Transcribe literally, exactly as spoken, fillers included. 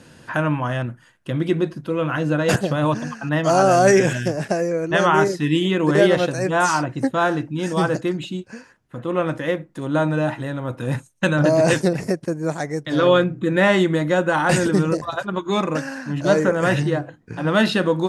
احيانا معينه كان بيجي البنت تقول له انا عايز اريح شويه، هو طبعا نايم على اه ايوه. ال... ايوه لا نايم على ليه، السرير ليه انا وهي ما شداه تعبتش. على كتفها الاثنين وقاعده تمشي. فتقول له انا تعبت، تقول لها انا رايح ليه، انا ما تعبت انا ما اه تعبت. الحته دي ضحكتني اللي هو قوي. انت نايم يا جدع، انا اللي بر... انا بجرك، مش بس انا ايوه. ماشيه، انا ماشيه بجرك.